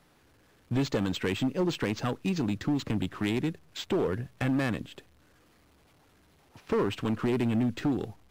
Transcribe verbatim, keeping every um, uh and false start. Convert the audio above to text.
This demonstration illustrates how easily tools can be created, stored, and managed. First, when creating a new tool,